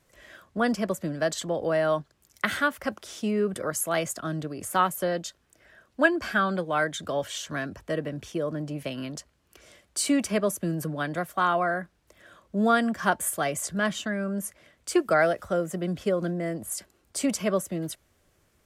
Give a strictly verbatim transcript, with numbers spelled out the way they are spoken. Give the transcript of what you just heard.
one tablespoon vegetable oil, a half cup cubed or sliced andouille sausage, one pound large Gulf shrimp that have been peeled and deveined, two tablespoons Wonder flour, one cup sliced mushrooms, two garlic cloves have been peeled and minced, two tablespoons